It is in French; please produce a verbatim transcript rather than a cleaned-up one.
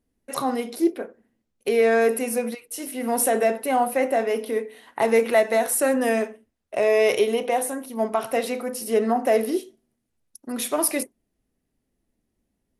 être en équipe et euh, tes objectifs, ils vont s'adapter en fait avec, euh, avec la personne euh, euh, et les personnes qui vont partager quotidiennement ta vie. Donc je pense que